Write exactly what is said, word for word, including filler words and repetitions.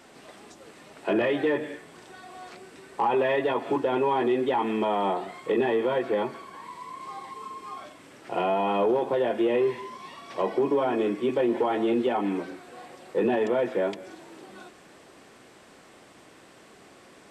lấy chứ à lấy cho cút đàn hoa nên dầm cái này vậy chứ à vô khai giả bia ở cút hoa nên chỉ bên qua nên dầm cái này vậy chứ